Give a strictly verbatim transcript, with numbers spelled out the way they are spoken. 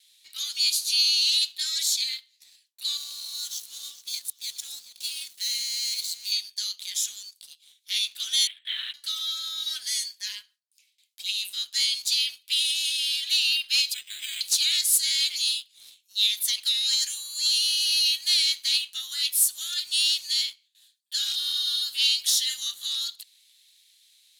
Powieści to się poszło, więc pieczonki weźmiem do kieszonki. Hej, kolenda, kolenda, piwo będziem pili, będziecie seli. Nie cekowej ruiny, dej połeć słoniny, do większej ochoty.